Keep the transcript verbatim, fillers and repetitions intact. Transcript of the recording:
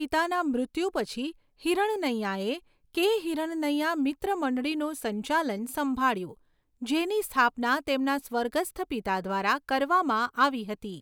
પિતાના મૃત્યુ પછી હિરણનૈયાએ કે હિરણનૈયા મિત્ર મંડળીનું સંચાલન સંભાળ્યું, જેની સ્થાપના તેમના સ્વર્ગસ્થ પિતા દ્વારા કરવામાં આવી હતી.